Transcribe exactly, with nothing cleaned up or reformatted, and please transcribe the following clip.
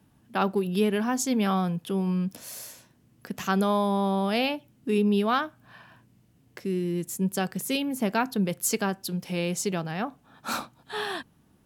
라고 이해를 하시면 좀 그 단어의 의미와 그 진짜 그 쓰임새가 좀 매치가 좀 되시려나요?